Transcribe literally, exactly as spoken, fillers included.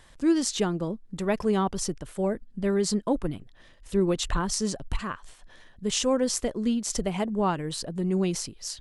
Through this jungle, directly opposite the fort, there is an opening, through which passes a path, the shortest that leads to the headwaters of the Nueces.